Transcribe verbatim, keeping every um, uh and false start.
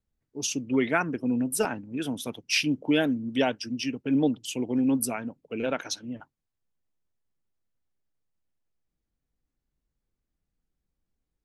o su due gambe con uno zaino. Io sono stato cinque anni in viaggio in giro per il mondo solo con uno zaino, quella era casa mia.